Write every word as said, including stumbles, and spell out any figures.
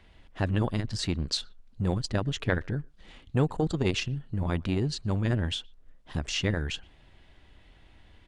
have no antecedents, no established character, no cultivation, no ideas, no manners, have shares.